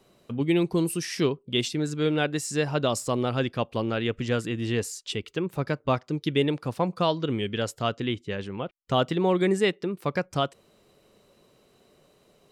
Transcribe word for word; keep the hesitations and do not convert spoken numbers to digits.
Bugünün konusu şu, geçtiğimiz bölümlerde size hadi aslanlar, hadi kaplanlar yapacağız edeceğiz çektim. Fakat baktım ki benim kafam kaldırmıyor, biraz tatile ihtiyacım var. Tatilimi organize ettim fakat tatil...